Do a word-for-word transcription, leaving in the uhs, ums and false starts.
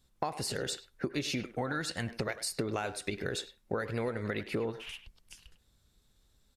Officers, who issued orders and threats through loudspeakers, were ignored and ridiculed.